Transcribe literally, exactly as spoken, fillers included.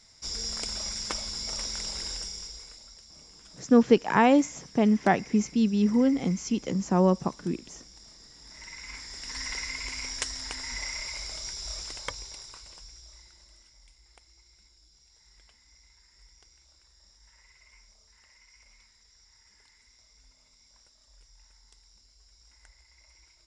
Snowflake Ice, Pan Fried Crispy Bee Hoon and Sweet and Sour Pork Ribs.